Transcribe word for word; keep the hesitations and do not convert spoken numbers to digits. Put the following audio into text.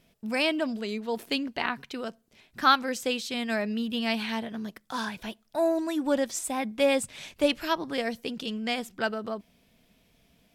randomly will think back to a conversation or a meeting I had, and I'm like, oh, if I only would have said this, they probably are thinking this, blah, blah, blah.